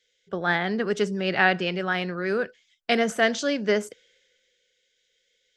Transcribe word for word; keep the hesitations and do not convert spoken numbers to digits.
blend, which is made out of dandelion root. And essentially, this